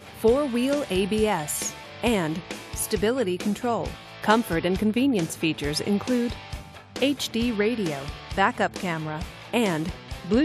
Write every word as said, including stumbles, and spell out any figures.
four-wheel A B S, and stability control. Comfort and convenience features include H D radio, backup camera, and